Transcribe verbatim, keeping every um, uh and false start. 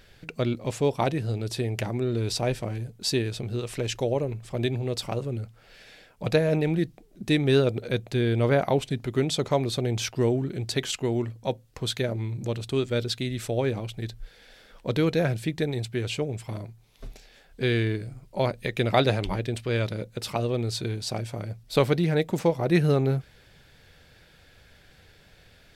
og, og få rettighederne til en gammel sci-fi-serie, som hedder Flash Gordon fra nitten trediverne. Og der er nemlig det med, at, at når hver afsnit begyndte, så kom der sådan en scroll, en tekst-scroll op på skærmen, hvor der stod, hvad der skete i forrige afsnit. Og det var der, han fik den inspiration fra. Øh, og generelt er han meget inspireret af, af tredivernes øh, sci-fi. Så fordi han ikke kunne få rettighederne,